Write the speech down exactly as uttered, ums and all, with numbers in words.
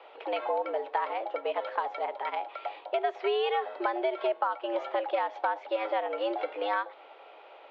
देखने को मिलता है जो बेहद खास रहता है। ये तस्वीर मंदिर के पार्किंग स्थल के आसपास की है जहाँ रंगीन तितलियाँ